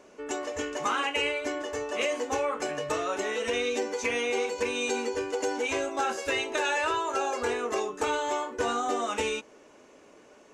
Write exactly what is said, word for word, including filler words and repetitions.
My name is Morgan, but it ain't J P. You must think I